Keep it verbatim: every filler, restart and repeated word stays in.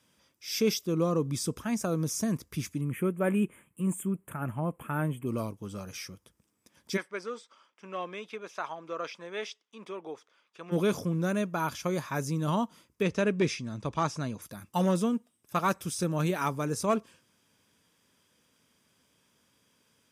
شش دلار و بیست و پنج صدم سنت پیش بینی میشد، ولی این سود تنها پنج دلار گزارش شد. جف بزوس تو نامه‌ای که به سهامداراش نوشت اینطور گفت که موقع خوندن بخش‌های هزینه‌ها بهتره بشینن تا پس نیفتن. آمازون فقط تو سه ماهه اول سال